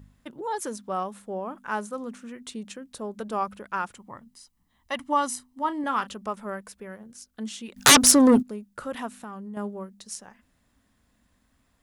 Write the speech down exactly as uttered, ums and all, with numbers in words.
It was as well, for, as the literature teacher told the doctor afterwards, it was one notch above her experience, and she absolutely could have found no word to say.